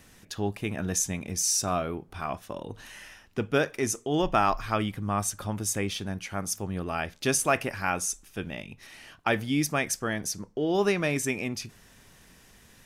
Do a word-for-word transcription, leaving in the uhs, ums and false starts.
Talking and listening is so powerful. The book is all about how you can master conversation and transform your life, just like it has for me. I've used my experience from all the amazing interviews